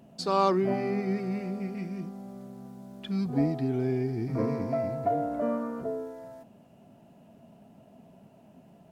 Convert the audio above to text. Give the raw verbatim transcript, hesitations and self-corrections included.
Sorry to be delayed.